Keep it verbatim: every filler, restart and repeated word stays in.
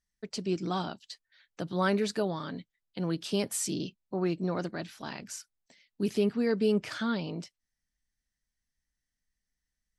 to be loved, the blinders go on and we can't see, or we ignore the red flags. We think we are being kind